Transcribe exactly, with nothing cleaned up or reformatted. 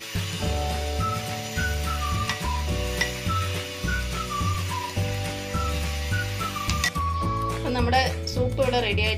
നമ്മുടെ സൂപ്പ് ഇവിടെ റെഡി ആയി.